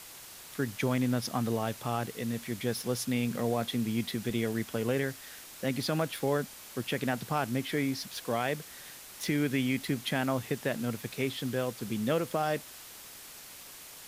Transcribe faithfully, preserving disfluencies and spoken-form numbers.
for joining us on the live pod. And if you're just listening or watching the YouTube video replay later, thank you so much for, for checking out the pod. Make sure you subscribe to the YouTube channel. Hit that notification bell to be notified